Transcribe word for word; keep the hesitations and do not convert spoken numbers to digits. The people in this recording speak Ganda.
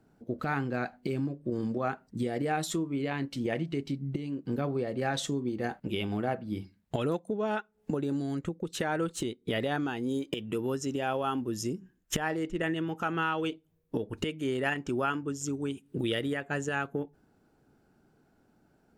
okukanga emu ku mbwa gye yali asuubira nti yali tetidde nga bwe yali asuubira ng'emulabye. Olw'okuba buli muntu ku kyalo kye yali amanyi eddoboozi lya Wambuzi, kyaleetera ne mukama we okutegeera nti Wambuzi we gwe yali yakazaako